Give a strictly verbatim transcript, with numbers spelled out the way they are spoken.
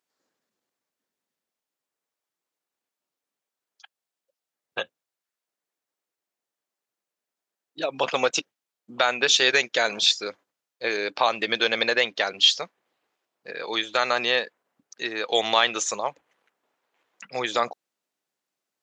E, Ya matematik bende şeye denk gelmişti. Ee, pandemi dönemine denk gelmişti. Ee, o yüzden hani e, online'dı sınav. O yüzden